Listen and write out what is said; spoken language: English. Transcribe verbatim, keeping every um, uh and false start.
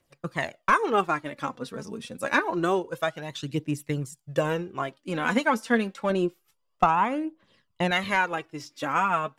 okay, I don't know if I can accomplish resolutions. Like, I don't know if I can actually get these things done. Like, you know, I think I was turning twenty-five and I had like this job